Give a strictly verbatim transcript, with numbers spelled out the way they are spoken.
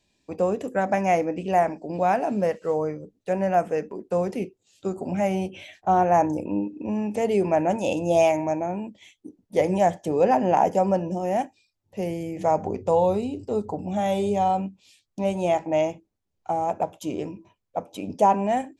Buổi tối thực ra ban ngày mà đi làm cũng quá là mệt rồi, cho nên là về buổi tối thì tôi cũng hay ờ, làm những cái điều mà nó nhẹ nhàng, mà nó dạng như là chữa lành lại cho mình thôi á. Thì vào buổi tối tôi cũng hay ờ, nghe nhạc nè, ờ, đọc truyện đọc truyện tranh á.